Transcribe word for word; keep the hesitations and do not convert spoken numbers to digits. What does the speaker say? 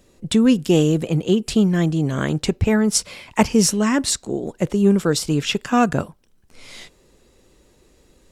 Dewey gave in eighteen ninety-nine to parents at his lab school at the University of Chicago.